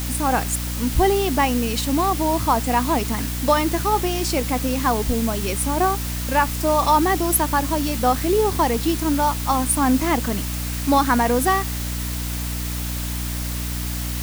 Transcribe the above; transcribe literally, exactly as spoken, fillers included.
ساراست. پل بین شما و خاطره هایتان. با انتخاب شرکت هواپیمایی سارا رفت و آمد و سفرهای داخلی و خارجیتان را آسان تر کنید. ما همه روزه